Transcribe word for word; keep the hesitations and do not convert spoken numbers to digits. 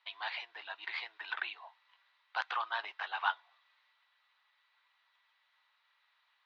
la imagen de la Virgen del Río, patrona de Talaván.